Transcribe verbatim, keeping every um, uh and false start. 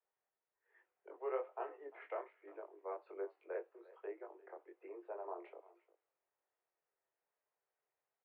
Er wurde auf Anhieb Stammspieler und war zuletzt Leistungsträger und Kapitän seiner Mannschaft.